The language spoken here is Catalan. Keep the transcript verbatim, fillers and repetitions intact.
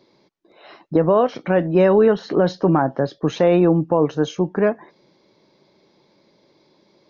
Llavors ratlleu-hi les tomates, poseu-hi un pols de sucre